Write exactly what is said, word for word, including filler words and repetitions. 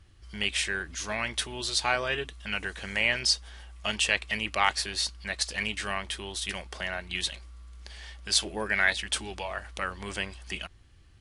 make sure Drawing Tools is highlighted, and under Commands, uncheck any boxes next to any drawing tools you don't plan on using. This will organize your toolbar by removing the